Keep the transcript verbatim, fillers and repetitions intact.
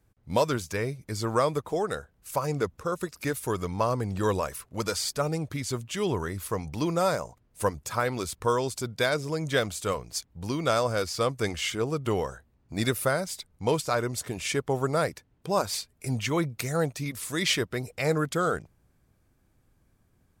Mother's Day is around the corner. Find the perfect gift for the mom in your life with a stunning piece of jewelry from Blue Nile. From timeless pearls to dazzling gemstones, Blue Nile has something she'll adore. Need it fast? Most items can ship overnight. Plus, enjoy guaranteed free shipping and return.